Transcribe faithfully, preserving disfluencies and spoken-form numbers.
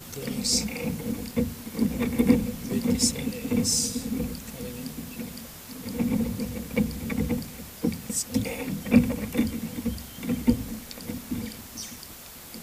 tres, veintiséis,